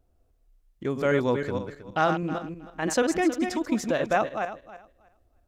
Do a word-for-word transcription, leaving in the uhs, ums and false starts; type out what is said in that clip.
You're very welcome. Um, and so we're going to be talking today about